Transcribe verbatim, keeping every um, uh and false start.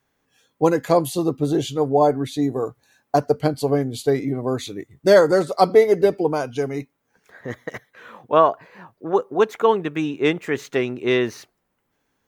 when it comes to the position of wide receiver at the Pennsylvania State University. There, there's. I'm being a diplomat, Jimmy. Well, w- what's going to be interesting is